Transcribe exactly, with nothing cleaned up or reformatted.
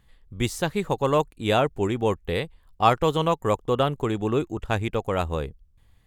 বিশ্বাসীসকলক ইয়াৰ পৰিৱৰ্তে আৰ্তজনক ৰক্তদান কৰিবলৈ উৎসাহিত কৰা হয়।